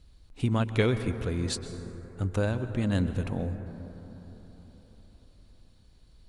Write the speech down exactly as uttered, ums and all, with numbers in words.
He might go if he pleased, and there would be an end of it all.